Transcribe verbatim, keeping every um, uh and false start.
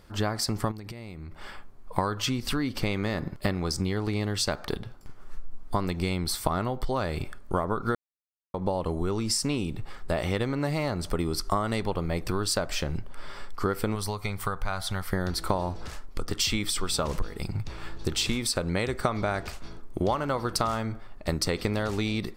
Jackson from the game, R G three came in and was nearly intercepted. On the game's final play, Robert Griffin threw a ball to Willie Snead that hit him in the hands, but he was unable to make the reception. Griffin was looking for a pass interference call, but the Chiefs were celebrating. The Chiefs had made a comeback, won in overtime, and taken their lead